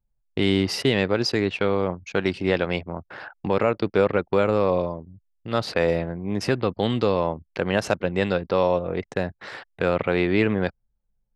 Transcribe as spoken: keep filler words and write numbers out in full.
Y sí, me parece que yo, yo elegiría lo mismo. Borrar tu peor recuerdo, no sé, en cierto punto terminás aprendiendo de todo, ¿viste? Pero revivir mi